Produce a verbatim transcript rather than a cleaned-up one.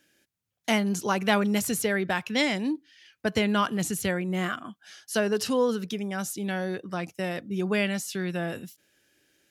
And like they were necessary back then, but they're not necessary now. So the tools of giving us, you know, like the the awareness through the